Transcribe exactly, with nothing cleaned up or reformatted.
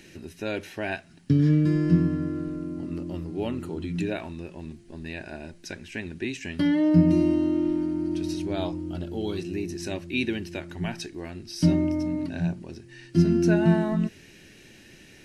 at the third fret on the on the one chord. You can do that on the on the on the uh, second string, the B string, just as well, and it always leads itself either into that chromatic run. Some, some uh, what is it? Sometimes.